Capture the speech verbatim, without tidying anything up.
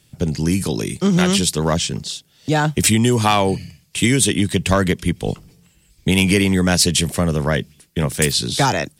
happened legally, mm-hmm. not just the Russians. Yeah. If you knew how to use it, you could target people, meaning getting your message in front of the right, you know, faces. Got it.